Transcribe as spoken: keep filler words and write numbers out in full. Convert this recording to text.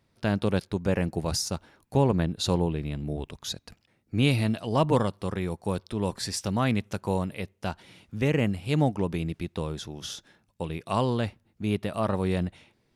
tai on todettu verenkuvassa kolmen solulinjan muutokset. Miehen laboratoriokoetuloksista mainittakoon, että veren hemoglobiinipitoisuus oli alle viitearvojen,